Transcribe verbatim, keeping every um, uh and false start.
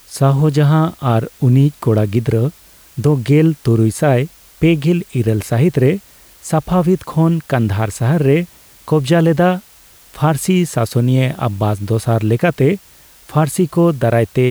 ᱥᱟᱦᱡᱟᱦᱟᱱ ᱟᱨ ᱩᱱᱤᱭᱤᱡ ᱠᱚᱲᱟ ᱜᱤᱫᱽᱨᱟᱹ ᱫᱚ ᱜᱮᱞ ᱛᱩᱨᱩᱭᱥᱟᱭ ᱯᱮᱜᱮᱞ ᱤᱨᱟᱹᱞ ᱥᱟᱹᱦᱤᱛ ᱨᱮ ᱥᱟᱯᱷᱟᱣᱤᱫ ᱠᱷᱚᱱ ᱠᱟᱱᱫᱟᱦᱟᱨ ᱥᱟᱦᱟᱨ ᱨᱮ ᱠᱚᱵᱡᱟ ᱞᱮᱫᱟ, ᱯᱷᱟᱨᱥᱤ ᱥᱟᱥᱚᱱᱤᱭᱟᱹ ᱟᱵᱵᱟᱥ ᱫᱚᱥᱟᱨ ᱞᱮᱠᱟᱛᱮ ᱯᱷᱟᱨᱥᱤ ᱠᱚ ᱫᱟᱨᱟᱭᱛᱮ